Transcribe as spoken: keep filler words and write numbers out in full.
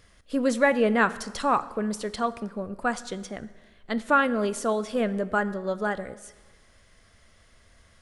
He was ready enough to talk when Mister Tulkinghorn questioned him, and finally sold him the bundle of letters.